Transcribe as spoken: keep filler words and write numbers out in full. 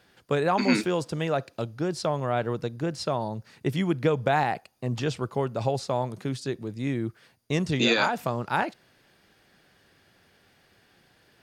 But it almost feels to me like a good songwriter with a good song, if you would go back and just record the whole song acoustic with you into your yeah. iPhone, I